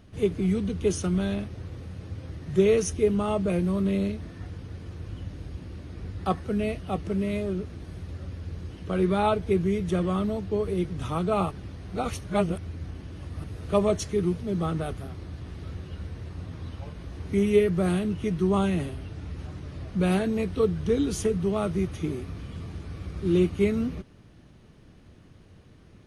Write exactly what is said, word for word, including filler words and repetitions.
एक युद्ध के समय देश के मां बहनों ने अपने अपने परिवार के बीच जवानों को एक धागा रक्षा कवच के रूप में बांधा था कि ये बहन की दुआएं हैं। बहन ने तो दिल से दुआ दी थी, लेकिन